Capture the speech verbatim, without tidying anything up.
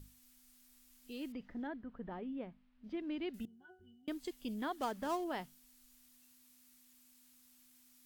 एह् दिक्खना दुखदाई ऐ जे मेरे बीमा प्रीमियम च किन्ना बाद्धा होआ ऐ।